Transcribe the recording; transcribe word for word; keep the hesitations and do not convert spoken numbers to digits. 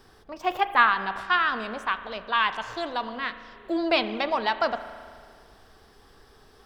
ไม่ใช่แค่จานนะผ้าเนี่ยไม่ซักเลยลายจะขึ้นแล้วมั้งน่ะกูเหม็นไปหมดแล้วเปิด